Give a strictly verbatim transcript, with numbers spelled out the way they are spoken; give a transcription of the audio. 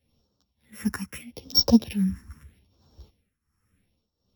Закопать Инстаграм.